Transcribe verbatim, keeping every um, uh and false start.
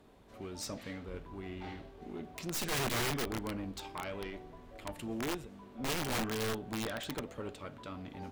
was something that we were considering doing, but we weren't entirely comfortable with. Moving to Unreal, we actually got a prototype done in